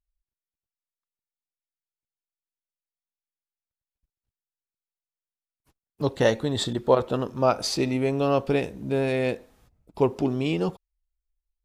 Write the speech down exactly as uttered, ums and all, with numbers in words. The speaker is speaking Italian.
Ok, quindi se li portano, ma se li vengono a prendere col pulmino?